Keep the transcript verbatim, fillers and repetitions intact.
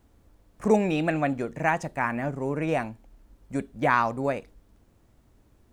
พรุ่งนี้มันวันหยุดราชการนะรู้เรียงหยุดยาวด้วย